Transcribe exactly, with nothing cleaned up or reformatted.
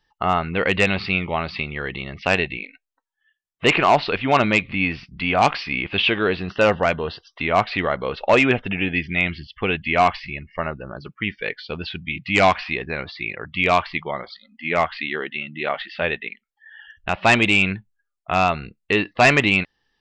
Um, they're adenosine, guanosine, uridine, and cytidine. They can also, if you want to make these deoxy, if the sugar is instead of ribose, it's deoxyribose, all you would have to do to these names is put a deoxy in front of them as a prefix. So this would be deoxyadenosine, or deoxyguanosine, deoxyuridine, deoxycytidine. Now thymidine, um, is, thymidine